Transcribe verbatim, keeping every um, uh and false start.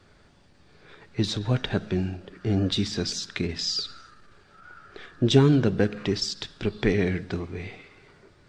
is what happened in Jesus' case. John the Baptist prepared the way.